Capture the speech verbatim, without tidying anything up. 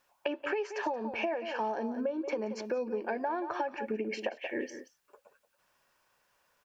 A priest home, parish hall, and maintenance building are non-contributing structures.